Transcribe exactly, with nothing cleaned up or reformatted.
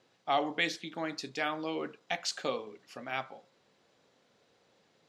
Uh, we're basically going to download Xcode from Apple.